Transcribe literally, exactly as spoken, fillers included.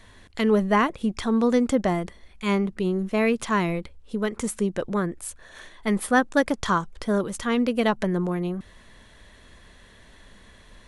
And with that he tumbled into bed, and, being very tired, he went to sleep at once, and slept like a top till it was time to get up in the morning.